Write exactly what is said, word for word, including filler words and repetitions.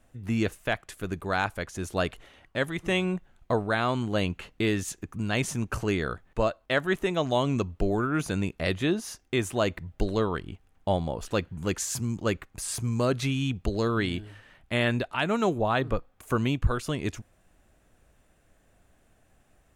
the effect for the graphics is like everything around Link is nice and clear, but everything along the borders and the edges is like blurry, almost like like sm- like smudgy, blurry. Mm. And I don't know why, but for me personally, it's